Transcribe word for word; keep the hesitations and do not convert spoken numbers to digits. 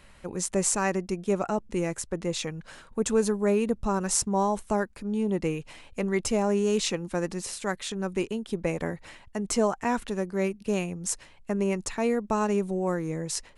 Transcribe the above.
It was decided to give up the expedition, which was a raid upon a small Thark community in retaliation for the destruction of the incubator, until after the Great Games, and the entire body of warriors,